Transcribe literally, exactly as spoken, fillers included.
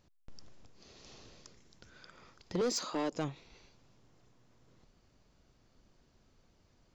трес хата